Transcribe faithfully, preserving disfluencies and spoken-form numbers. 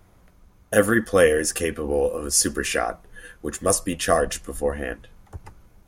Every player is capable of a Super Shot, which must be charged beforehand.